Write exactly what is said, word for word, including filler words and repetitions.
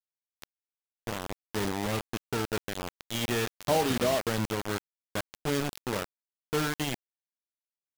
They love to serve it. They eat it. How old are your friends over at Twins who are thirty,